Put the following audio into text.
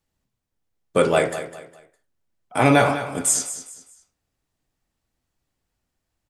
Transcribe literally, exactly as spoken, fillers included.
But like, I don't know. It's